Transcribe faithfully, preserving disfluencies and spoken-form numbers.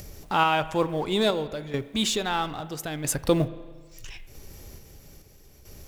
a formou e-mailov, takže píšte nám a dostaneme sa k tomu.